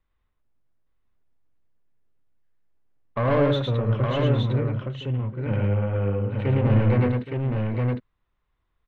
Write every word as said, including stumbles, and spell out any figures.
اه يا اسطى، دخلت سينما وكده، دخلت سينما وكده. آه فيلم جامد، فيلم جامد.